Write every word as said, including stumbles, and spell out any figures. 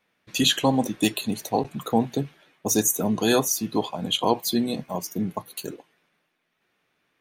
Die Tischklammer die Decke nicht halten konnte, ersetzte Andreas sie durch eine Schraubzwinge aus dem Backkeller.